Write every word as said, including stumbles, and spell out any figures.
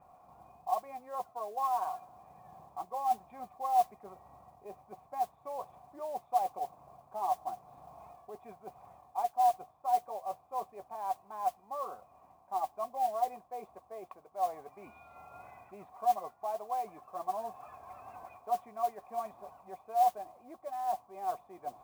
I'll be in Europe for a while. I'm going to June twelfth because it's the Spent Fuel Cycle Conference, which is the, I call it the cycle of sociopath mass murder conference. I'm going right in face to face to the belly of the beast. These criminals, by the way, you criminals, don't you know you're killing yourself? And you can ask the N R C themselves.